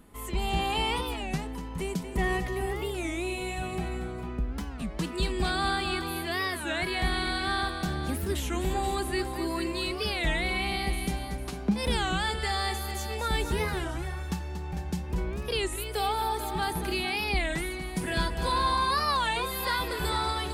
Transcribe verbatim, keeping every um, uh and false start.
Свет, ты так любил, и поднимается заря. Я слышу музыку небес, радость моя. Христос воскрес.